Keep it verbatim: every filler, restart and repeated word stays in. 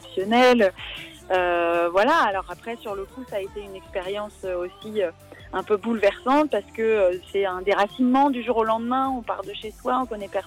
professionnelle. Euh, voilà, alors après sur le coup ça a été une expérience aussi euh, un peu bouleversante parce que euh, c'est un déracinement du jour au lendemain, on part de chez soi, on connaît personne.